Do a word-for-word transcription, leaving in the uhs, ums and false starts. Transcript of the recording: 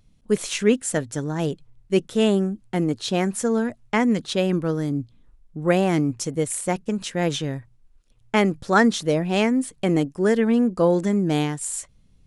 With shrieks of delight, the king and the chancellor and the chamberlain ran to this second treasure and plunged their hands in the glittering golden mass.